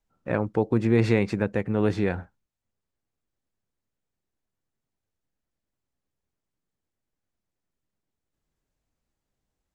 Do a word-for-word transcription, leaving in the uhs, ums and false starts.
É um pouco divergente da tecnologia.